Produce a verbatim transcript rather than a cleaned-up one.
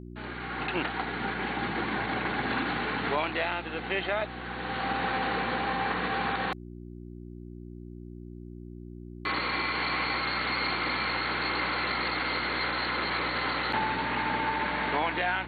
Going down to the fish hut. Going down.